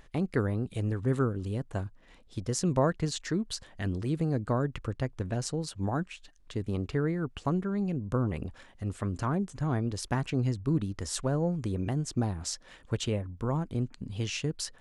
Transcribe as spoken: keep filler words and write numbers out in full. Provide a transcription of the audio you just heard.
Anchoring in the river Lieta, he disembarked his troops and, leaving a guard to protect the vessels, marched to the interior, plundering and burning, and from time to time dispatching his booty to swell the immense mass which he had brought in his ships